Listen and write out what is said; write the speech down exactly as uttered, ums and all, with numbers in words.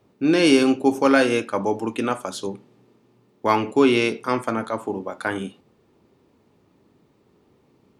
Ne ye n kofɔla ye ka bɔ Burkina Faso, wa n ko ye an fana ka forobakan ye.